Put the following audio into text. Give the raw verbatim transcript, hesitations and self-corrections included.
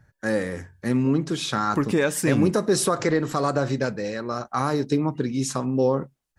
É, é muito chato. Porque, assim... É muita pessoa querendo falar da vida dela. Ah, eu tenho uma preguiça, amor.